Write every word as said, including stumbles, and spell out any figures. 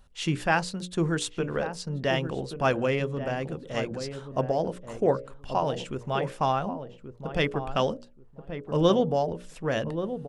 She fastens to her spinnerets and dangles, by way of a bag of eggs, a ball of cork polished with my file, the paper pellet, a little ball of thread,